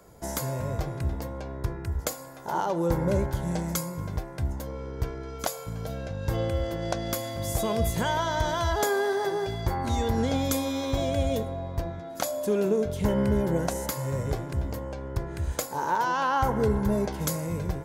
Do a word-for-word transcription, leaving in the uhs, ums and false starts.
Say I will make it. Sometimes you need to look in the mirror, say I will make it.